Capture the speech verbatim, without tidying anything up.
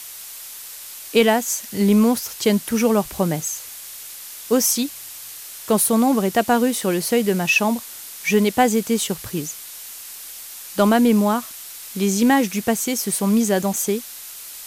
Hélas, les monstres tiennent toujours leurs promesses. Aussi, quand son ombre est apparue sur le seuil de ma chambre, je n'ai pas été surprise. Dans ma mémoire, les images du passé se sont mises à danser,